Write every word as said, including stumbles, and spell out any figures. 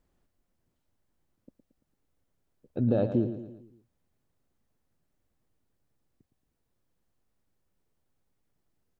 ده اكيد.